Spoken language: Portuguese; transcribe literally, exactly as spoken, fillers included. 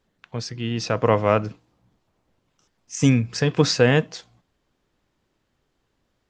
Consegui ser aprovado. Sim, cem por cento.